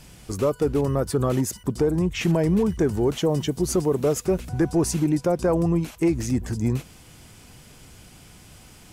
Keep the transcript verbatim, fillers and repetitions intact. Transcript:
dată de un naționalism puternic și mai multe voci au început să vorbească de posibilitatea unui exit din